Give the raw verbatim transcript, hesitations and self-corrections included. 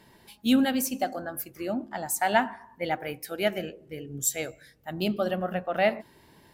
Y una visita con anfitrión a la sala de la prehistoria del, del museo. También podremos recorrer